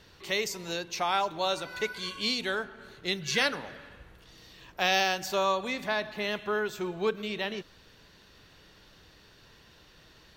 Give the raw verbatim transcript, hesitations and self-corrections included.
case, and the child was a picky eater in general. And so we've had campers who wouldn't eat any